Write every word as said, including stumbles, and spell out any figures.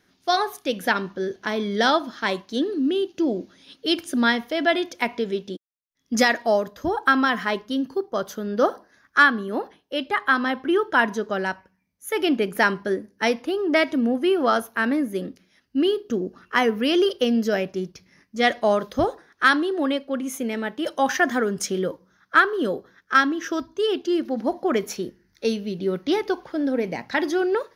First example, I love hiking, me too. It's my favorite activity. যার অর্থ আমার hiking খুব পছন্দ, আমিও, এটা আমার প্রিয় কার্যকলাপ। Second example, I think that movie was amazing. Me too. I really enjoyed it. যার অর্থ আমি মনে করি সিনেমাটি অসাধারণ ছিল, আমিও, আমি সত্যি এটি উপভোগ করেছি। এই ভিডিওটি এতক্ষণ ধরে দেখার জন্য